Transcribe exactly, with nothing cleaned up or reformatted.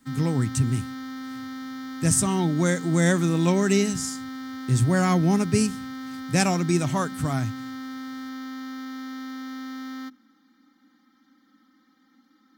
glory to me. That song, Where, Wherever the Lord is, is where I want to be. That ought to be the heart cry.